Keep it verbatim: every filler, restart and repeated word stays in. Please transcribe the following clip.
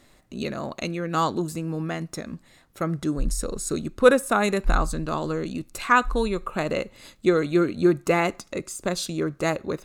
you know, and you're not losing momentum from doing so. So you put aside a thousand dollars, you tackle your credit, your your your debt, especially your debt with